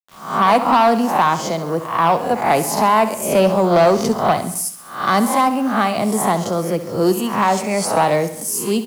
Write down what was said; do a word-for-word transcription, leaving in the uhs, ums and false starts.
High-quality fashion without the price tag, say hello to Quince. I'm snagging high-end essentials like cozy cashmere sweaters, sleek